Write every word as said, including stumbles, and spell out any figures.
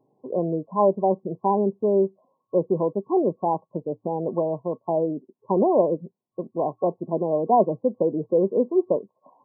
in the College of Arts and Sciences, where she holds a tenure track position, where her play primarily, well, what she primarily does, I should say these days, is research.